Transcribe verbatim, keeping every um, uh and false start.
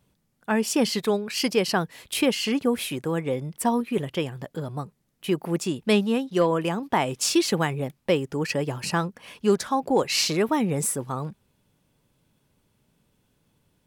而现实中，世界上确实有许多人遭遇了这样的噩梦。据估计，每年有两百七十万人被毒蛇咬伤，有超过十万人死亡。